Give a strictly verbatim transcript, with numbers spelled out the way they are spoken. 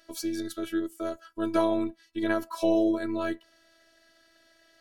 season, especially with uh, Rendon. You can have Cole and like